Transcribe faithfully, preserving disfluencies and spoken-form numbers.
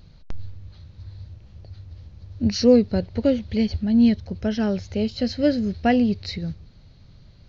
джой подбрось блядь монетку пожалуйста я сейчас вызову полицию